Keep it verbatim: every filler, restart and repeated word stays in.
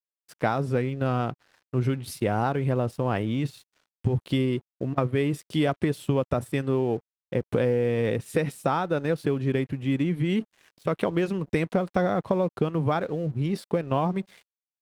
casos aí na, no judiciário em relação a isso, porque uma vez que a pessoa está sendo é, é, cerçada, né, o seu direito de ir e vir, só que ao mesmo tempo ela está colocando vários, um risco enorme